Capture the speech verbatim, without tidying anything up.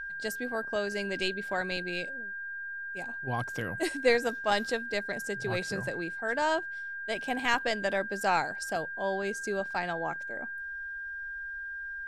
just before closing, the day before maybe. Yeah. Walk through. There's a bunch of different situations that we've heard of that can happen that are bizarre. So always do a final walkthrough.